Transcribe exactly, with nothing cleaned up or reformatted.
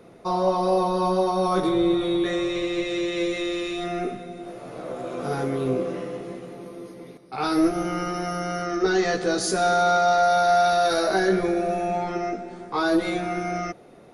آمين. عما يتساءلون عن